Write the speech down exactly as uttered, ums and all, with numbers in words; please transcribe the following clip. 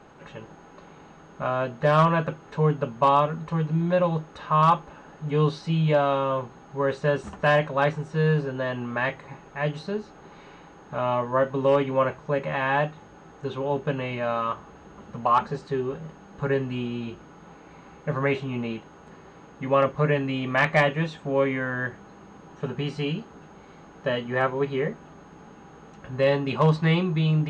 Uh, down at the toward the bottom, toward the middle top, you'll see uh, where it says static licenses and then Mac addresses. Uh, right below it, you want to click Add. This will open a uh, the boxes to put in the information you need. You want to put in the Mac address for your for the P C that you have over here. And then the host name being